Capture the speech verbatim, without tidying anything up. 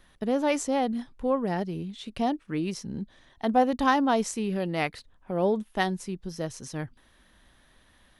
But as I said, poor Raddie, she can't reason, and by the time I see her next, her old fancy possesses her.